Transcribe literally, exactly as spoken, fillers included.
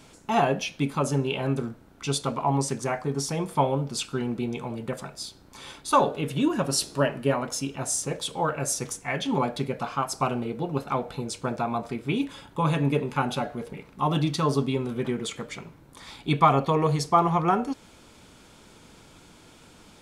Edge, because in the end they're just almost exactly the same phone, the screen being the only difference. So if you have a Sprint Galaxy S six or S six Edge and would like to get the hotspot enabled without paying Sprint that monthly fee, go ahead and get in contact with me. All the details will be in the video description. Y para todos los hispanos hablantes,